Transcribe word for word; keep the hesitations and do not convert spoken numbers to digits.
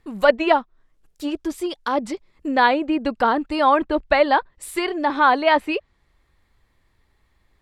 ਵਧੀਆ! ਕੀ ਤੁਸੀਂ ਅੱਜ ਨਾਈ ਦੀ ਦੁਕਾਨ 'ਤੇ ਆਉਣ ਤੋਂ ਪਹਿਲਾਂ ਸਿਰ ਨਹਾ ਲਿਆ ਸੀ?